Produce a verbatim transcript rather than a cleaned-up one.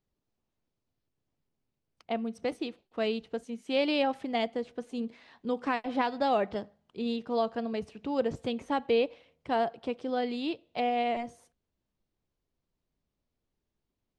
É muito específico. Aí, tipo assim, se ele alfineta, tipo assim, no cajado da horta e coloca numa estrutura, você tem que saber que, a- que aquilo ali é